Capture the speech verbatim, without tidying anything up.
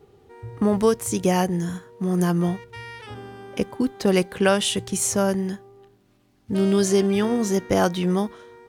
Mon beau tzigane, mon amant, écoute les cloches qui sonnent. Nous nous aimions éperdument